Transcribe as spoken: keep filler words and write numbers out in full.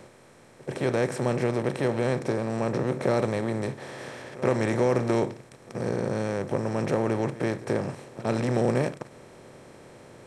perché io da ex mangio, perché ovviamente non mangio più carne, quindi, però mi ricordo eh, quando mangiavo le polpette al limone,